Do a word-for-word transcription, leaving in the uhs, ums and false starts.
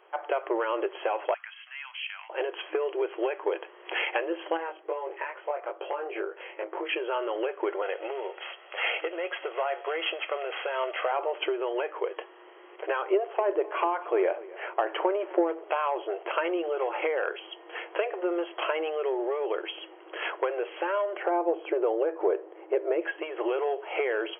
wrapped up around itself like a snail shell, and it's filled with liquid. And this last bone acts like a plunger and pushes on the liquid when it moves. It makes the vibrations from the sound travel through the liquid. Now, inside the cochlea are twenty-four thousand tiny little hairs. Think of them as tiny little rulers. When the sound travels through the liquid, it makes these little hairs